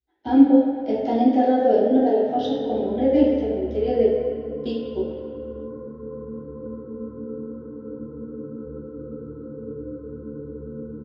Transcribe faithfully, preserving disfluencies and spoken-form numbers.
Ambos están enterrados en una de las fosas comunes del cementerio de Pittsburgh.